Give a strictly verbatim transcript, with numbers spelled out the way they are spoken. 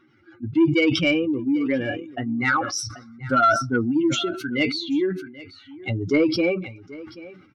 the big day came, and we were going to announce the, the leadership for next year. And the day came, and the day came,